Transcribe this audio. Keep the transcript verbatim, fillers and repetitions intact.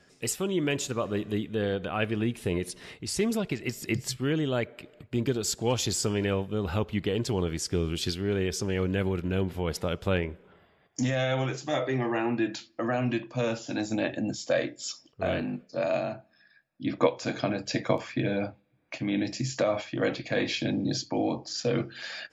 It's funny you mentioned about the, the, the, the Ivy League thing. It's it seems like it's it's it's really like being good at squash is something that'll, that'll help you get into one of these skills, which is really something I would never would have known before I started playing. Yeah, well, it's about being a rounded a rounded person, isn't it, in the States? Right. And uh, you've got to kind of tick off your community stuff, your education, your sports. So